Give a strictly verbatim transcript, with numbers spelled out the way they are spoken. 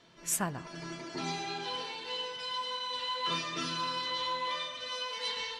سلام.